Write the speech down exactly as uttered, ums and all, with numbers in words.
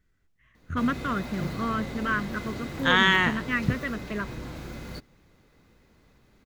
เขามาต่อแถวคอใช่ป่ะแล้วเขาก็พูดอ่าพนักงานก็จะแบบไปรับ